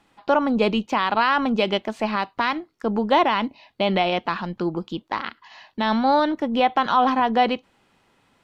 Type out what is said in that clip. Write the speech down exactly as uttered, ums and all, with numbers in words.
menjadi cara menjaga kesehatan, kebugaran, dan daya tahan tubuh kita. Namun, kegiatan olahraga di